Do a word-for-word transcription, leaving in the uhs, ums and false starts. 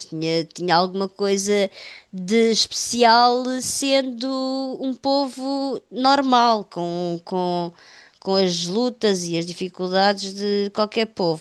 Tinha, tinha alguma coisa de especial sendo um povo normal, com, com, com as lutas e as dificuldades de qualquer povo.